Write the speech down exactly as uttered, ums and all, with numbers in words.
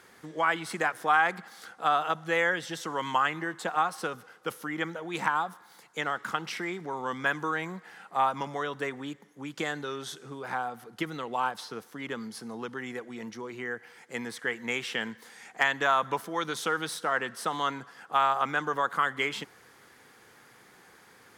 Why you see that flag uh, up there is just a reminder to us of the freedom that we have in our country. We're remembering uh, Memorial Day week, weekend, those who have given their lives to the freedoms and the liberty that we enjoy here in this great nation. And uh, before the service started, someone, uh, a member of our congregation,